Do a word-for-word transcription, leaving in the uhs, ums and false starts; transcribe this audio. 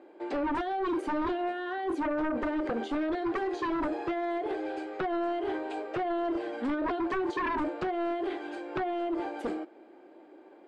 And when you turn your eyes, roll back, I'm trying to put you to bed, bed, bed. I'ma put you to bed, bed, to